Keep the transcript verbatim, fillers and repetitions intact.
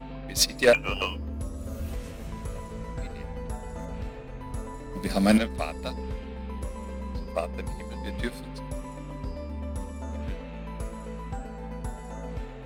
Wir sind ja... Wir haben einen Vater. Unser Vater im Himmel, wir dürfen uns.